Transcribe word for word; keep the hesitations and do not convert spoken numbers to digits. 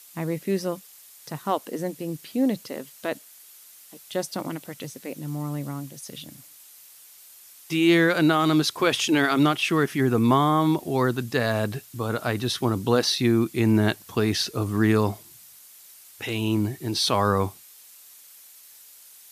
My refusal to help isn't being punitive, but I just don't want to participate in a morally wrong decision. Dear anonymous questioner, I'm not sure if you're the mom or the dad, but I just want to bless you in that place of real pain and sorrow.